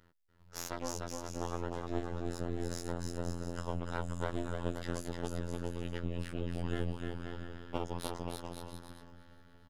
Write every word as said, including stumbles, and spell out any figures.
سلام، محمد علی نظامی هستم. میخوام اولین پادکست خودم رو با یک موضوع مهم آغاز کنم.